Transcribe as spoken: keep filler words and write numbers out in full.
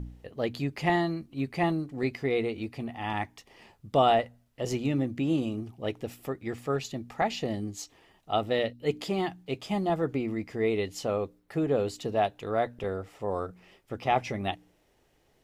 like you can you can recreate it, you can act, but as a human being, like the your first impressions of it, it can't it can never be recreated. So kudos to that director for for capturing that.